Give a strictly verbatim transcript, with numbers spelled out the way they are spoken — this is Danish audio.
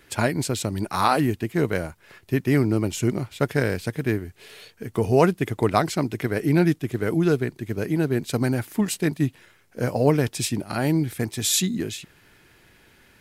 tegne sig som en arie. Det kan jo være, det, det er jo noget, man synger. Så kan, så kan det gå hurtigt, det kan gå langsomt, det kan være inderligt, det kan være udadvendt, det kan være indadvendt. Så man er fuldstændig øh, overladt til sin egen fantasi og